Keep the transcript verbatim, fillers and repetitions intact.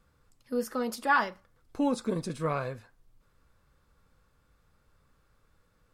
Who's going to drive? Paul's going to drive.